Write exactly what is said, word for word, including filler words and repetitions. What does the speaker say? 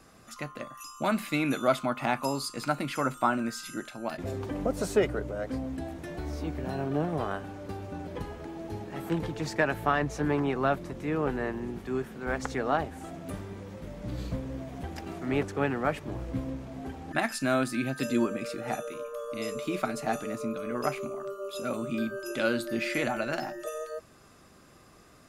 Let's get there. One theme that Rushmore tackles is nothing short of finding the secret to life. What's the secret, Max? Secret? I don't know. Uh, I think you just gotta find something you love to do and then do it for the rest of your life. For me, it's going to Rushmore. Max knows that you have to do what makes you happy, and he finds happiness in going to Rushmore, so he does the shit out of that.